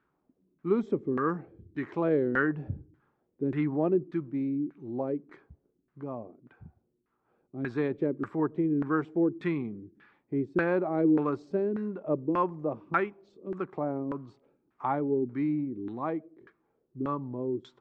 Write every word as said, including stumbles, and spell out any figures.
Lucifer declared that he wanted to be like God. Isaiah chapter fourteen and verse fourteen, he said, I will ascend above the heights of the clouds. I will be like the Most